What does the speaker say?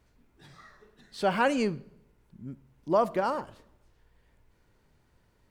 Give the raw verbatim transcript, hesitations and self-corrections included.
So how do you love God?